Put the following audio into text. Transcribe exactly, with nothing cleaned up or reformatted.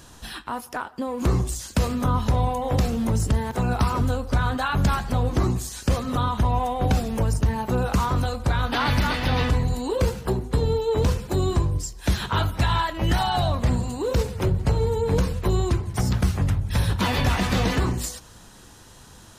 I've got no roots, but my home was never on the ground. I've got no roots, but my home was never on the ground. I've got no roots. I've got no roots. I've got no roots.